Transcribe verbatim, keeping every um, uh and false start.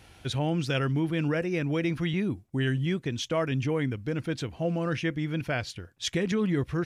There's homes that are move-in ready and waiting for you, where you can start enjoying the benefits of home ownership even faster. Schedule your personal